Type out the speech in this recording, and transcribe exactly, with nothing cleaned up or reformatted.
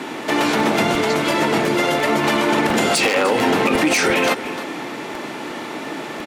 Tale of Betrayal.